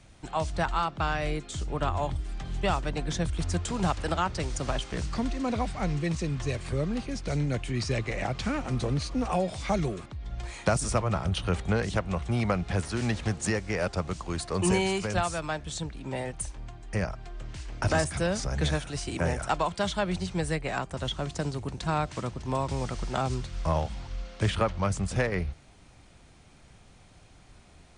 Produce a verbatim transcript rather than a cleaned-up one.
Auf der Arbeit oder auch, ja, wenn ihr geschäftlich zu tun habt, in Ratingen zum Beispiel? Kommt immer drauf an. Wenn es denn sehr förmlich ist, dann natürlich sehr geehrter. Ansonsten auch Hallo. Das ist aber eine Anschrift, ne? Ich habe noch nie jemanden persönlich mit sehr geehrter begrüßt. Und nee, selbst ich glaube, er meint bestimmt E-Mails. Ja. Ah, weißt du, sein, geschäftliche ja. E-Mails. Ja, ja. Aber auch da schreibe ich nicht mehr sehr geehrter. Da schreibe ich dann so guten Tag oder guten Morgen oder guten Abend. Auch. Ich schreibe meistens hey.